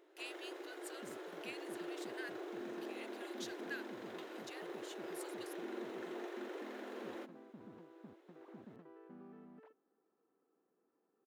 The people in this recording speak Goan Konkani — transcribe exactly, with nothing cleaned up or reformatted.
गेमिंग कन्सोल्स ओके रिझोल्यूशनांत खेळ खेळूंक शकता हाचेर विश्वासूच बसना.